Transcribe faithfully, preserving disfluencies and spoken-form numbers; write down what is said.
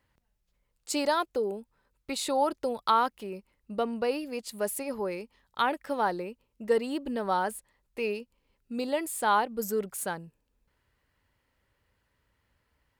ਚਿਰਾਂ ਤੋਂ ਪਿਸ਼ੌਰ ਤੋਂ ਆ ਕੇ ਬੰਬਈ ਵਿਚ ਵਸੇ ਹੋਏ ਅਣਖ ਵਾਲੇ, ਗਰੀਬ ਨਵਾਜ਼ ਤੇ ਮਿਲਣਸਾਰ ਬਜ਼ੁਰਗ ਸਨ.